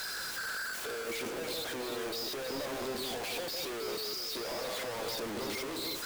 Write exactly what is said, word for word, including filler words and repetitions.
Euh, je pense que si elle a une tranchant, c'est à la fois c'est une bonne chose.